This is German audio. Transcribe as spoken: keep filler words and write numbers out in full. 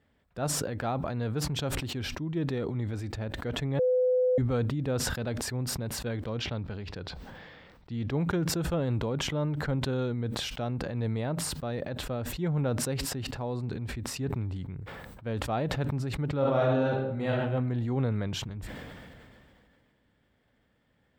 Das ergab eine wissenschaftliche Studie der Universität Göttingen, über die das Redaktionsnetzwerk Deutschland berichtet. Die Dunkelziffer in Deutschland könnte mit Stand Ende März bei etwa vierhundertsechzigtausend Infizierten liegen. Weltweit hätten sich mittlerweile mehrere Millionen Menschen infiziert.